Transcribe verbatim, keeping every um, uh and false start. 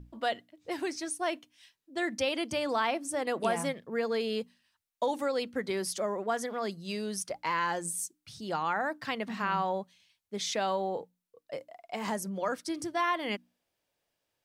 but it was just like their day-to-day lives, and it wasn't yeah. really overly produced, or it wasn't really used as P R, kind of mm-hmm. how the show has morphed into that. And it